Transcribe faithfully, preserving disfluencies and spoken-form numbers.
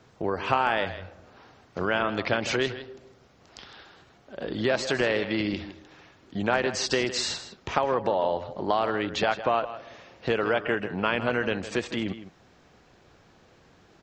were high around the country. Uh, yesterday, the United States Powerball lottery jackpot hit a record nine hundred fifty